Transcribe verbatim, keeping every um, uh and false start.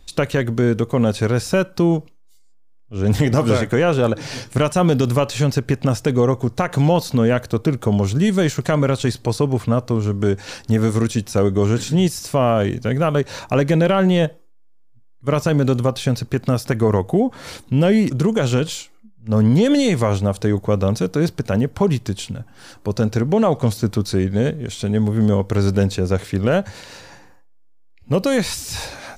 tak jakby dokonać resetu, że niech dobrze tak się kojarzy, ale wracamy do dwa tysiące piętnastego roku tak mocno, jak to tylko możliwe i szukamy raczej sposobów na to, żeby nie wywrócić całego orzecznictwa i tak dalej, ale generalnie wracajmy do dwa tysiące piętnastego roku. No i druga rzecz, no nie mniej ważna w tej układance, to jest pytanie polityczne, bo ten Trybunał Konstytucyjny, jeszcze nie mówimy o prezydencie za chwilę, no to jest